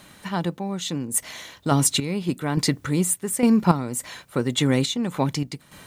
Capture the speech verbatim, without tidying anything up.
had abortions. Last year, he granted priests the same powers for the duration of what he declared